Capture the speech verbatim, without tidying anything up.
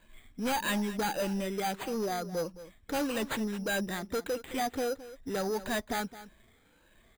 nye anyigba enelia tso ɣea gbɔ, ke ɣletinyigba gãtɔ kekeake le wo katã